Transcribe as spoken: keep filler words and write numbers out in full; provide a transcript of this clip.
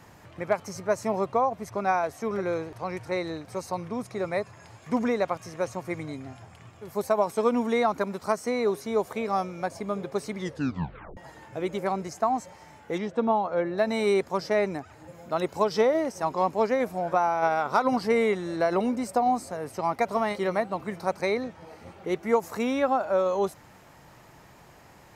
Mes participations records, puisqu'on a sur le Trans-Jute Trail soixante-douze kilomètres, doublé la participation féminine. Il faut savoir se renouveler en termes de tracé et aussi offrir un maximum de possibilités avec différentes distances. Et justement, l'année prochaine, dans les projets, c'est encore un projet, on va rallonger la longue distance sur un quatre-vingts kilomètres, donc ultra trail, et puis offrir euh, aux